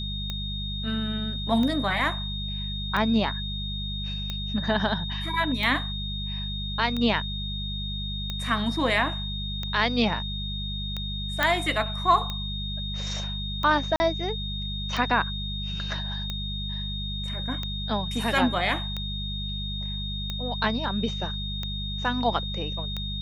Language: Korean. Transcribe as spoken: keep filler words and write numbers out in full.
음, 먹는 거야? 아니야. 사람이야? 아니야. 장소야? 아니야. 사이즈가 커? 아, 사이즈? 작아. 작아? 어, 비싼 작아. 거야? 어, 아니, 안 비싸. 싼 거 같아, 이건.